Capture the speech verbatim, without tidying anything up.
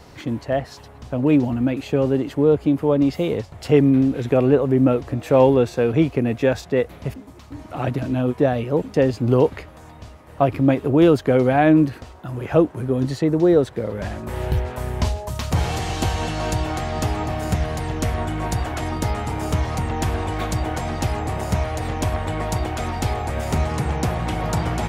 test, and we want to make sure that it's working for when he's here. Tim has got a little remote controller so he can adjust it. If, I don't know, Dale says, look, I can make the wheels go round, and we hope we're going to see the wheels go round.